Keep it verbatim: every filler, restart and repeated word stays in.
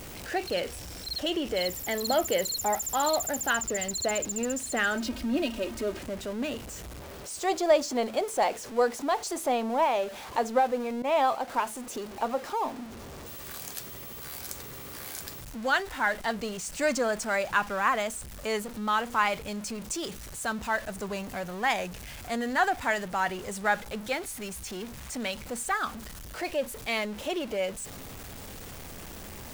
Crickets, katydids, and locusts are all orthopterans that use sound to communicate to a potential mate. Stridulation in insects works much the same way as rubbing your nail across the teeth of a comb. One part of the stridulatory apparatus is modified into teeth, some part of the wing or the leg, and another part of the body is rubbed against these teeth to make the sound. Crickets and katydids